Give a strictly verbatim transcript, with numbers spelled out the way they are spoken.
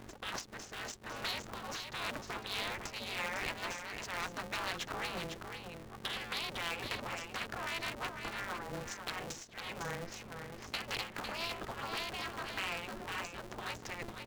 Hospices and faithful stayed from year to year in the center of the village green. On May Day it was decorated with garlands and streamers, and the Queen Lady of the May was appointed